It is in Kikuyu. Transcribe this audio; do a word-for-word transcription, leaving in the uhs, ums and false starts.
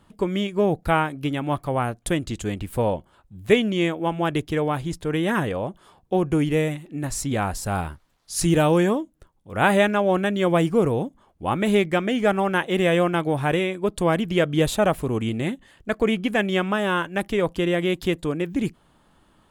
ikumi guka nginya mwaka wa twenty twenty-four thĩinĩ wa mwandĩkĩre wa history yayo ũndũire na siasa. Cira ũyũ ũraheana wonanio wa igũrũ wa mĩhĩnga mĩiganona ĩrĩa yonagwo harĩ gũtwarithia biacara bũrũri-inĩ na kũringithania maya na kĩyo kĩrĩa gĩkĩtwo nĩ thirikari